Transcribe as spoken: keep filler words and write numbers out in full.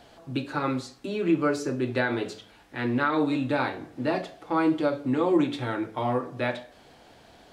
becomes irreversibly damaged and now will die. That point of no return, or that